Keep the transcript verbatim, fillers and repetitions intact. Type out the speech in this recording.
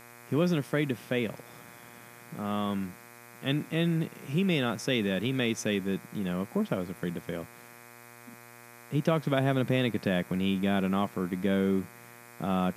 he wasn't afraid to fail. Um, and and he may not say that. He may say that, you know, of course I was afraid to fail. He talks about having a panic attack when he got an offer to go uh,